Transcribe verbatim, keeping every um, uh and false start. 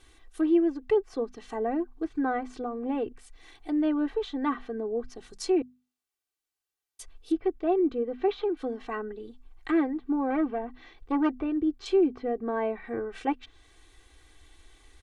for he was a good sort of fellow, with nice long legs, and there were fish enough in the water for two. He could then do the fishing for the family, and, moreover, there would then be two to admire her reflection.